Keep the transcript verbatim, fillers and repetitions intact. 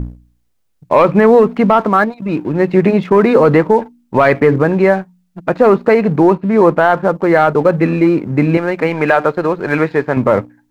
और उसने वो उसकी बात मानी भी, उसने चीटिंग छोड़ी और देखो वो आई पी एस बन गया। अच्छा उसका एक दोस्त भी होता है, आप सबको याद होगा, दिल्ली दिल्ली में कहीं मिला था उसे दोस्त रेलवे स्टेशन पर,